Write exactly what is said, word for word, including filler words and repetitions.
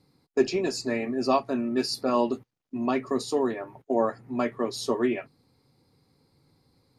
The genus name is often misspelled "Microsorium" or "Microsorium".